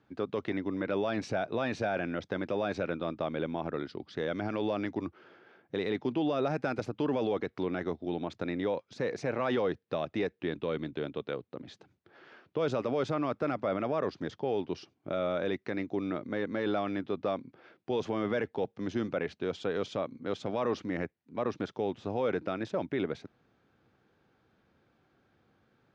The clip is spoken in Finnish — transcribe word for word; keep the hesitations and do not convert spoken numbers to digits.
To, toki niin kuin meidän lainsä, lainsäädännöstä ja mitä lainsäädäntö antaa meille mahdollisuuksia. Ja mehän ollaan niin kuin, eli, eli kun tullaan, lähdetään tästä turvaluokittelun näkökulmasta, niin jo se, se rajoittaa tiettyjen toimintojen toteuttamista. Toisaalta voi sanoa, että tänä päivänä varusmieskoulutus, ää, eli niin kuin me, meillä on niin tota, Puolustusvoimien verkko-oppimisympäristö, jossa, jossa, jossa varusmiehet, varusmieskoulutusta hoidetaan, niin se on pilvessä.